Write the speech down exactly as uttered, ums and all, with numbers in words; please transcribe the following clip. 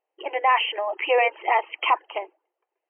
international appearance as captain.